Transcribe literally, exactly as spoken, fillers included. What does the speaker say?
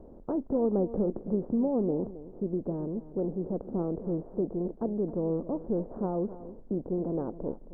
"I tore my coat this morning," he began, when he had found her sitting at the door of her house eating an apple.